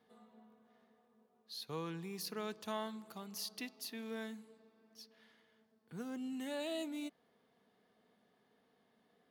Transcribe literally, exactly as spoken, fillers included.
Solis rotam constituens unemi